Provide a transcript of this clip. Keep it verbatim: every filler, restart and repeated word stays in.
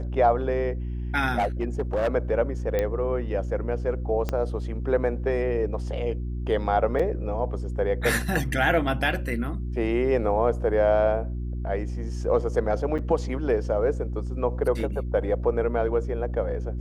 que hable, ah. que alguien se pueda meter a mi cerebro y hacerme hacer cosas, o simplemente, no sé, quemarme, no, pues estaría... Claro, matarte, ¿no? Sí, no, estaría... Ahí sí, o sea, se me hace muy posible, ¿sabes? Entonces no creo sí. que aceptaría ponerme algo así en la cabeza.